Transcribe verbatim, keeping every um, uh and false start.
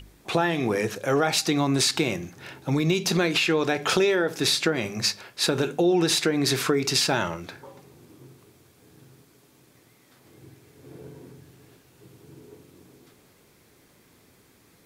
playing with are resting on the skin, and we need to make sure they're clear of the strings so that all the strings are free to sound.